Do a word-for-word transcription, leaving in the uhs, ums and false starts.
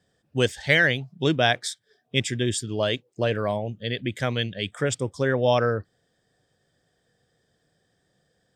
with herring, bluebacks, introduced to the lake later on, and it becoming a crystal clear water